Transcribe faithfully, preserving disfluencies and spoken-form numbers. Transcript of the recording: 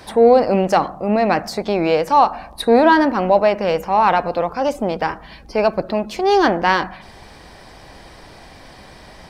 좋은 음정, 음을 맞추기 위해서 조율하는 방법에 대해서 알아보도록 하겠습니다. 제가 보통 튜닝한다,